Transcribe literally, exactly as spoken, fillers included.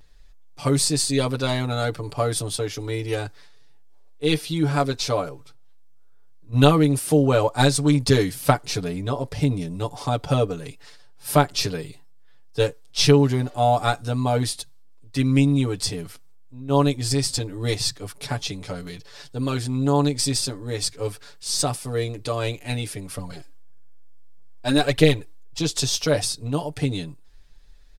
post this the other day on an open post on social media. If you have a child, knowing full well, as we do factually, not opinion, not hyperbole, factually, that children are at the most diminutive, non-existent risk of catching COVID, the most non-existent risk of suffering, dying, anything from it. And that, again, just to stress, not opinion.